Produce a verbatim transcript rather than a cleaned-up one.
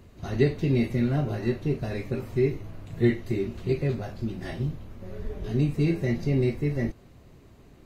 भाजपचे नेत्यांना भाजपचे कार्यकर्ते भेटतील हे काही बातमी नाही आणि ते त्यांचे नेते